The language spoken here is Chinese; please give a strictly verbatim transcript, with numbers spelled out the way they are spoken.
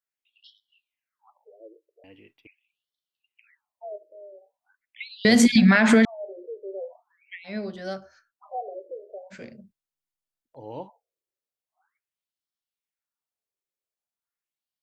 觉得其实你妈说，因为我觉得水的。哦。